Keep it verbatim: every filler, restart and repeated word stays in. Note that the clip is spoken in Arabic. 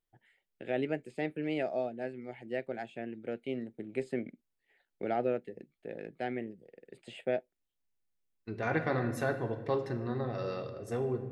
غالبا تسعين في المية اه لازم الواحد ياكل عشان البروتين اللي في الجسم والعضلة ت- ت- تعمل استشفاء. انت عارف انا من ساعه ما بطلت ان انا آه، ازود